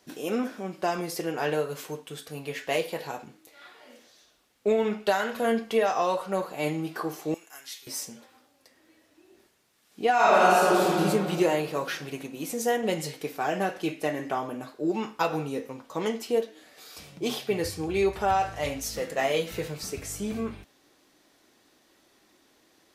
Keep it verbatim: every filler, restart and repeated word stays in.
und da müsst ihr dann alle eure Fotos drin gespeichert haben. Und dann könnt ihr auch noch ein Mikrofon anschließen. Ja, aber das soll von diesem Video eigentlich auch schon wieder gewesen sein. Wenn es euch gefallen hat, gebt einen Daumen nach oben, abonniert und kommentiert. Ich bin das Snow Leopard eins zwei drei vier fünf sechs sieben.